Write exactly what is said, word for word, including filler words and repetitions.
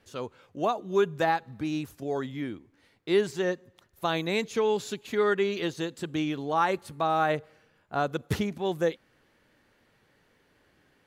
So what would that be for you? Is it financial security? Is it to be liked by uh, the people that